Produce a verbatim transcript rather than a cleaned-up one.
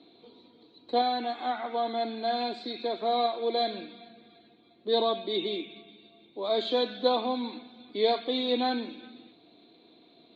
كان أعظم الناس تفاؤلا بربه وأشدهم يقينا